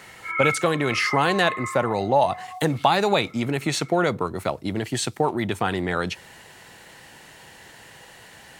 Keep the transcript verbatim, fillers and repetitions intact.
But it's going to enshrine that in federal law. And by the way, even if you support Obergefell, even if you support redefining marriage,